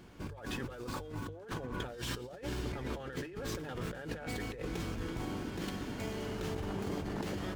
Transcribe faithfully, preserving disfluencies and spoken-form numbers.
Brought to you by Lacombe Ford, Home Tires for Life. I'm Connor Beavis, and have a fantastic day.